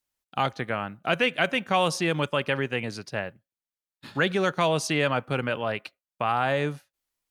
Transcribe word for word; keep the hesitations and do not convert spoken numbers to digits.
Octagon. I think I think Coliseum with like everything is a ten. Regular Coliseum, I put him at like five.